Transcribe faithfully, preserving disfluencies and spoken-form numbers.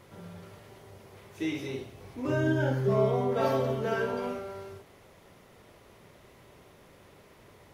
สี่สี่เมื่อของเรานั้น